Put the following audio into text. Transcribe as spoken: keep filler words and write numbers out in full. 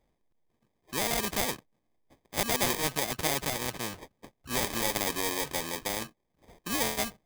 Yeah, that'd be tight. I'd love to answer, I'll try to answer. You have an idea what that looked like? Yeah.